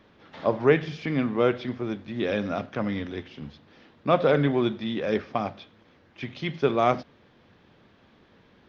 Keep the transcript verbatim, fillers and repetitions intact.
of registering and voting for the D A in the upcoming elections. Not only will the D A fight to keep the lights